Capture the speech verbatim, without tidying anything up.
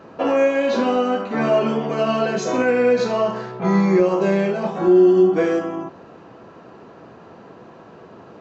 huella que alumbra la estrella, guía de la juventud.